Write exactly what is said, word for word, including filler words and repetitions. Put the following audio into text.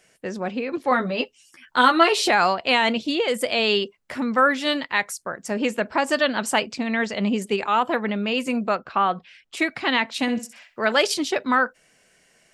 is what he informed me, on my show. And he is a conversion expert. So he's the president of Site Tuners, and he's the author of an amazing book called True Connections, Relationship Marketing